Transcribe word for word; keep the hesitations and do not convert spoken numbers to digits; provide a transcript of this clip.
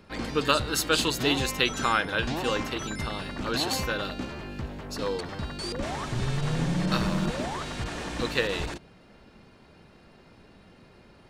But the, the special stages take time, and I didn't feel like taking time. I was just fed up. So... Uh, okay.